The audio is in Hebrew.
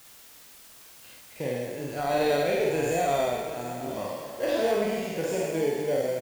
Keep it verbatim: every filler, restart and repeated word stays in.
כן, האמת זה זה הנורא. איך היה מישהו שהתעסק